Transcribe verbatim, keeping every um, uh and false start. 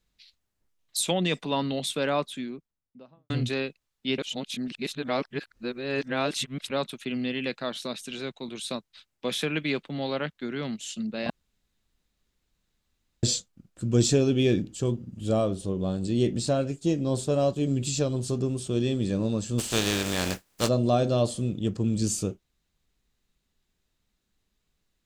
Son yapılan Nosferatu'yu daha Hı. önce yedi son şimdi geçti ve Real Nosferatu filmleriyle karşılaştıracak olursan başarılı bir yapım olarak görüyor musun? Beğen Baş- Başarılı bir, çok güzel bir soru bence. yetmişlerdeki Nosferatu'yu müthiş anımsadığımı söyleyemeyeceğim ama şunu söyleyelim yani. Zaten Lighthouse'un yapımcısı.